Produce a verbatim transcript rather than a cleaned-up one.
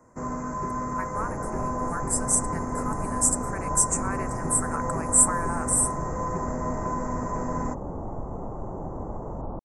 Ironically, Marxist and communist critics chided him for not going far enough.